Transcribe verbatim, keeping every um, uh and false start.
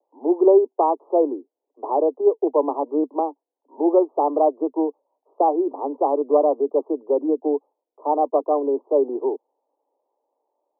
मुगलई पाक शैली भारतीय उपमहाद्वीपमा मुगल साम्राज्यको शाही भान्साहरूद्वारा विकसित गरिएको खाना पकाउने शैली हो।